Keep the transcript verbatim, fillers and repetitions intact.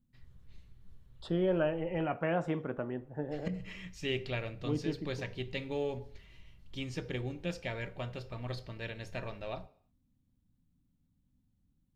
Sí, en la, en la peda siempre también. Sí, claro. Muy Entonces, pues típico. aquí tengo quince preguntas que a ver cuántas podemos responder en esta ronda, ¿va?